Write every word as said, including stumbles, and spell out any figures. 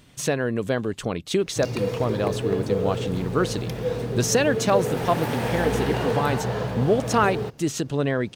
Center in November of twenty-two accepted employment elsewhere within Washington University. The center tells the public and parents that it provides multidisciplinary